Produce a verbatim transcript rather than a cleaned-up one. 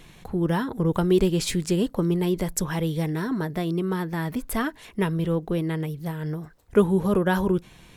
Kura urugamire gicunjĩ gĩa ikũmi na ithatũ harĩ igana mathaa-inĩ ma thaa thita na mĩrongo ĩna na ithano. Rũhuho rũrahurutana